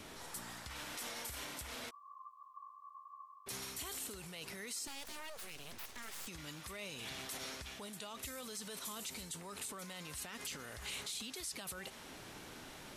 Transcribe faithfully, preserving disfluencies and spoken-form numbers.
Pet food makers say their ingredients are human grade. When Doctor Elizabeth Hodgkins worked for a manufacturer, she discovered